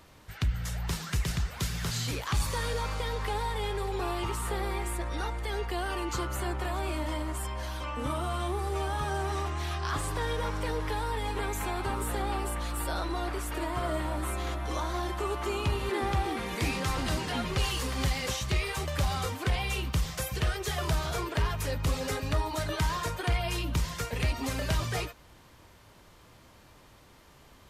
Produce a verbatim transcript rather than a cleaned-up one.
Și asta e noaptea în care nu mai visez, noaptea în care încep să trăiesc. Wow, wow. Asta e noaptea în care vreau să dansez, să mă distrez doar cu tine. Vino lângă mine, știu că vrei, strânge-mă în brațe până număr la trei. Ritmul meu te